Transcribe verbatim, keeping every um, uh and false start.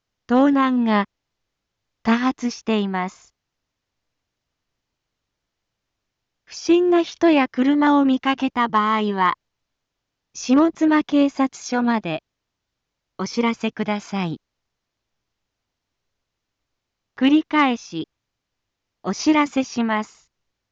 盗難が多発しています。不審な人や車を見かけた場合は、下妻警察署までお知らせください。繰り返しお知らせします。